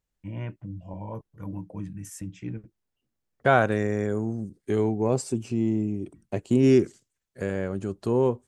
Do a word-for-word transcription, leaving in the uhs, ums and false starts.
tempo, um hobby, alguma coisa nesse sentido? Cara, é, eu, eu gosto de. Aqui, é, onde eu tô.